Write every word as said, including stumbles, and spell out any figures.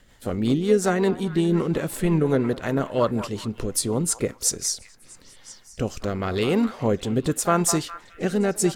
Familie seinen Ideen und Erfindungen mit einer ordentlichen Portion Skepsis. Tochter Marleen, heute Mitte zwanzig, erinnert sich